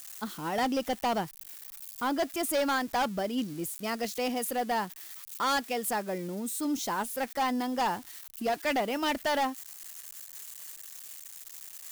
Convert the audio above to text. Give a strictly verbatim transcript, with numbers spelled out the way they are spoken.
ಹಾಳಾಗ್ಲಿಕತ್ತಾವ. ಅಗತ್ಯ ಸೇವಾ ಅಂತ ಬರೀ ಲಿಸ್ನ್ಯಾಗಷ್ಟೇ ಹೆಸ್ರದ. ಆ ಕೆಲ್ಸಗಳ್ನು ಸುಮ್ ಶಾಸ್ತ್ರಕ್ಕ ಅನ್ನಂಗ ಯಕಡರೆ ಮಾಡ್ತಾರ.